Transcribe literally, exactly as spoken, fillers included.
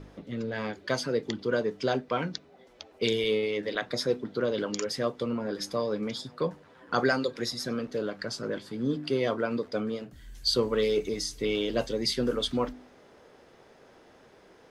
en la Casa de Cultura de Tlalpan, eh, de la Casa de Cultura de la Universidad Autónoma del Estado de México, hablando precisamente de la Casa de Alfeñique, hablando también sobre este, la tradición de los muertos